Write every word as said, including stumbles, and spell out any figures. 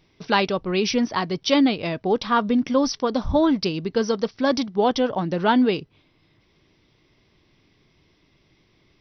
Flight operations at the Chennai airport have been closed for the whole day because of the flooded water on the runway.